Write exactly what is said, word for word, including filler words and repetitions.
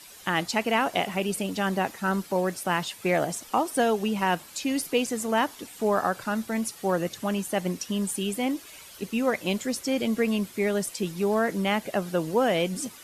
Uh, check it out at HeidiSt.John.com forward slash fearless. Also, we have two spaces left for our conference for the twenty seventeen season. If you are interested in bringing Fearless to your neck of the woods,